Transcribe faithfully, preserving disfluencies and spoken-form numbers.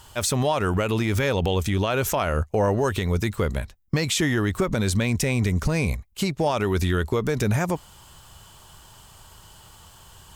Have some water readily available if you light a fire or are working with equipment. Make sure your equipment is maintained and clean. Keep water with your equipment and have a